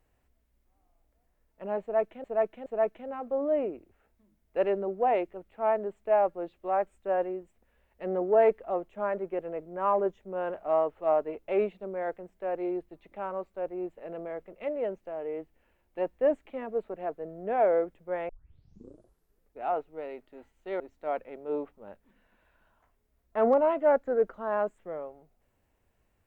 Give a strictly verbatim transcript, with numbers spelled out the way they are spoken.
And I said, I can't, I can't, I cannot believe that in the wake of trying to establish black studies, in the wake of trying to get an acknowledgement of uh, the Asian American studies, the Chicano studies, and American Indian studies, that this campus would have the nerve to bring. I was ready to seriously start a movement. And when I got to the classroom,